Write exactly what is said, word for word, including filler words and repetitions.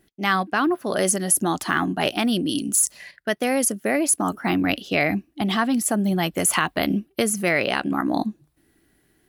Now, Bountiful isn't a small town by any means, but there is a very small crime rate here, and having something like this happen is very abnormal.